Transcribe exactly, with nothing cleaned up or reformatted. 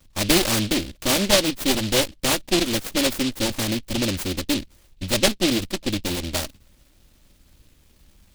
அதே ஆண்டு காந்தாவைச் சேர்ந்த தாக்கூர் லக்ஷ்மண சிங் சௌஹானை திருமணம் செய்த பின் ஜபல்பூரிற்கு குடிபெயர்ந்தார்.